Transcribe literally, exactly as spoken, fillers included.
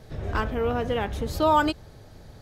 আঠারো হাজার আটশো। সো অনেক